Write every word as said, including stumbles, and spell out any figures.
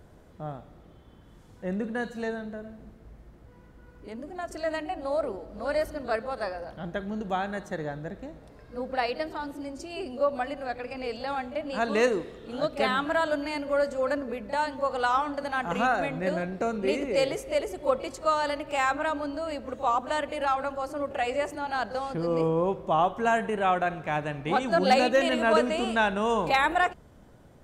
ఎందుకు నచ్చలేదంటారు? ఎందుకు నచ్చలేదంటే నోరు నోరు వేసుకుని పడిపోతా కదా. అంతకుముందు బాగా నచ్చారు కదా అందరికి. నువ్వు ఇప్పుడు ఐటమ్ సాంగ్స్ నుంచి ఇంకో మళ్ళీ నువ్వు ఎక్కడికైనా వెళ్ళావంటే లేదు ఇంకో కెమెరాలు ఉన్నాయని కూడా చూడని బిడ్డ, ఇంకొకలా ఉంటుంది నా ట్రీట్మెంట్, నీకు తెలిసి తెలిసి కొట్టించుకోవాలని కెమెరా ముందు ఇప్పుడు పాపులారిటీ రావడం కోసం నువ్వు ట్రై చేస్తున్నావు అని అర్థం అవుతుంది. పాపులారిటీ రావడానికి కాదండి, కెమెరా